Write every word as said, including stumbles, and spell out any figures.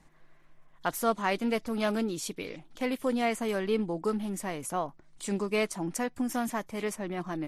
앞서 바이든 대통령은 이십일 캘리포니아에서 열린 모금 행사에서 중국의 정찰풍선 사태를 설명하며